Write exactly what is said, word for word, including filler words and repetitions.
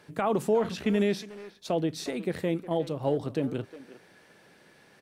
Koude voorgeschiedenis zal dit zeker geen al te hoge temperatuur.